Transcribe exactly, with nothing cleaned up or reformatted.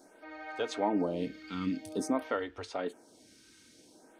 That's one way. Um, it's not very precise.